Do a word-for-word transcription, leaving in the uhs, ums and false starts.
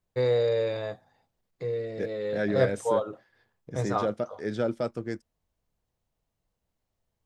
e, e- e e iOS. Apple, Eh sì, già il fa- esatto. e già il fatto che